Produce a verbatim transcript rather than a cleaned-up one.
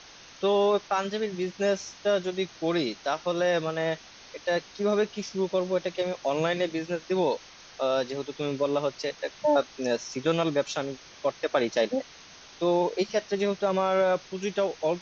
তো পাঞ্জাবির বিজনেসটা যদি করি তাহলে মানে এটা কিভাবে কি শুরু করব? এটা কি আমি অনলাইনে বিজনেস দিব? আহ, যেহেতু তুমি বললা হচ্ছে এটা একটা সিজনাল ব্যবসা আমি করতে পারি চাইলে। তো এই ক্ষেত্রে যেহেতু আমার আহ, পুঁজিটাও অল্প